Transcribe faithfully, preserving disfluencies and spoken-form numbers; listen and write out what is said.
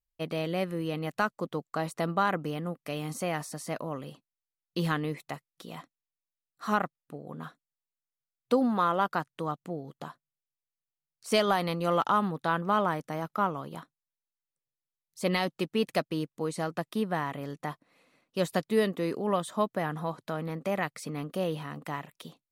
levyjen ja takkutukkaisten barbien nukkejen seassa se oli. Ihan yhtäkkiä. Harppuuna. Tummaa lakattua puuta. Sellainen, jolla ammutaan valaita ja kaloja. Se näytti pitkäpiippuiselta kivääriltä, josta työntyi ulos hopeanhohtoinen teräksinen keihäänkärki.